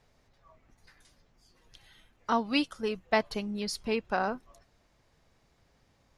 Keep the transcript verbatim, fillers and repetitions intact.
A weekly betting newspaper.